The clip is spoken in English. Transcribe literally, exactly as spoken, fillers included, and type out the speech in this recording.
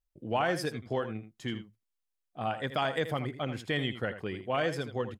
why is it important to, uh, if I if I'm understanding you correctly, why is it important to